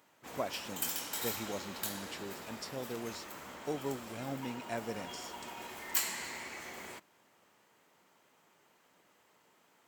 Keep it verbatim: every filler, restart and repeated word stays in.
question that he wasn't telling the truth until there was overwhelming evidence.